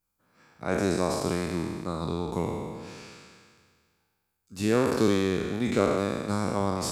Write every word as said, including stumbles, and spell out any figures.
A je znátorý na okolo. Diel, ktorý je unikátne nahrávaný